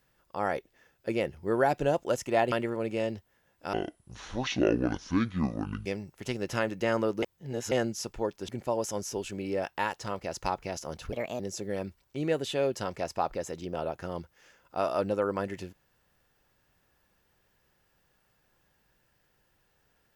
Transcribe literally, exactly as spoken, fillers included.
All right. Again, we're wrapping up. Let's get out of here. Remind everyone again. Uh, First of all, I want to thank you again for taking the time to download this and support this. You can follow us on social media at Tomcast Podcast on Twitter and Instagram. Email the show, tomcastpodcast at gmail dot com. Uh, another reminder to